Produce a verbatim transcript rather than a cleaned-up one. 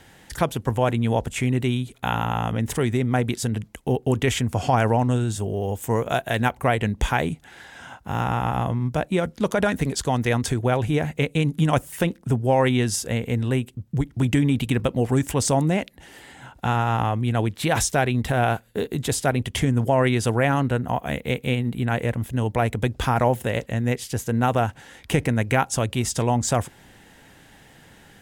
Clubs are providing you opportunity, um, and through them, maybe it's an audition for higher honours or for a, an upgrade in pay. Um, but yeah, look, I don't think it's gone down too well here. And, and you know, I think the Warriors and league, we, we do need to get a bit more ruthless on that. Um, you know, we're just starting to just starting to turn the Warriors around, and and you know, Adam Fonua-Blake a big part of that, and that's just another kick in the guts, I guess, to Long South.